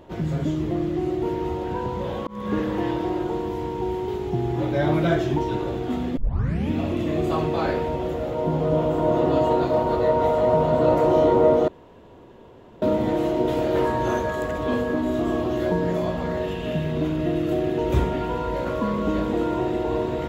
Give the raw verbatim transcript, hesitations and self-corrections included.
我等下会带裙子的。天商拜。